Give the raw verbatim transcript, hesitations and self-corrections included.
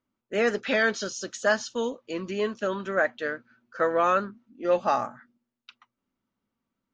They are the parents of successful Indian film director Karan Johar.